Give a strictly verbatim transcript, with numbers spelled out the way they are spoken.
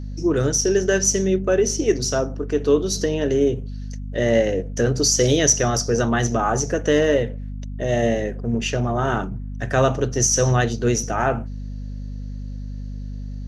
segurança eles devem ser meio parecidos, sabe? Porque todos têm ali é, tanto senhas, que é umas coisas mais básicas, até, é, como chama lá, aquela proteção lá de dois dados,